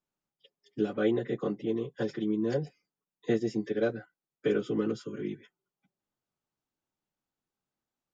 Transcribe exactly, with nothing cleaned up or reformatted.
La vaina que contiene al criminal es desintegrada, pero su mano sobrevive.